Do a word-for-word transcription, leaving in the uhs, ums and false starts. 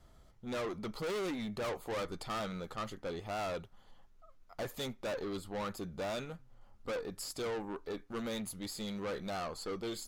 Now, the player that you dealt for at the time and the contract that he had, I think that it was warranted then, but it still it remains to be seen right now. So there's